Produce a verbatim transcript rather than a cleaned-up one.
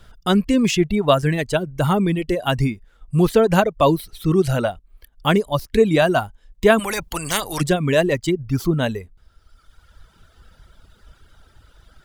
अंतिम शिटी वाजण्याच्या दहा मिनिटे आधी मुसळधार पाऊस सुरू झाला आणि ऑस्ट्रेलियाला त्यामुळे पुन्हा ऊर्जा मिळाल्याचे दिसून आले.